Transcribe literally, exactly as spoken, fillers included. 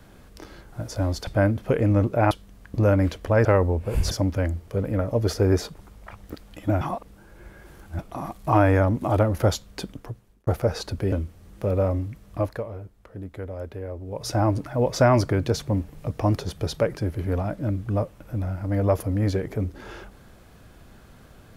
That sounds dependent. Put in the app, learning to play terrible, but something. But you know, obviously this, you know, I um I don't profess to profess to be, but um I've got a pretty good idea of what sounds what sounds good just from a punter's perspective, if you like, and lo you know, having a love for music and.